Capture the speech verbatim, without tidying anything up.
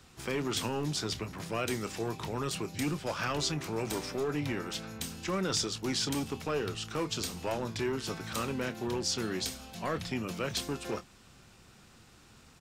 Favors Homes has been providing the Four Corners with beautiful housing for over forty years. Join us as we salute the players, coaches, and volunteers of the Connie Mack World Series. Our team of experts will